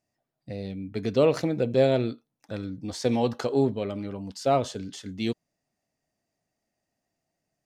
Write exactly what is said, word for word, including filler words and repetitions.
בגדול הולכים לדבר על, על נושא מאוד כאוב בעולם ניהול המוצר, של, של דיוק.